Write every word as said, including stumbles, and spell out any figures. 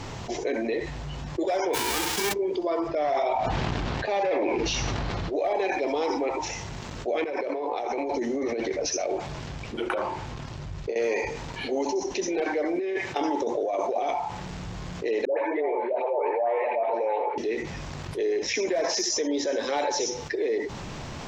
ufranne dhugaa mootummaan wanta kaadamu bu'aan argamaan ma dhufe bu'aan argamaa argamuutu yoo irra jira islaamu dirqama eh guutuutti hin argamne amni tokko waa bu'aa eh daandii wayyaa wayyaa feudal system is an hard as a